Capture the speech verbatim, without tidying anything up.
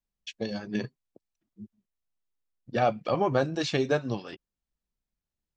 İşte yani ya ama ben de şeyden dolayı